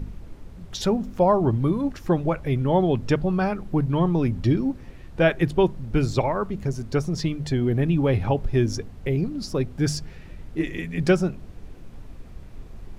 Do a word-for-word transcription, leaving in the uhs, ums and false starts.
so far removed from what a normal diplomat would normally do that it's both bizarre because it doesn't seem to in any way help his aims. Like this, it, it doesn't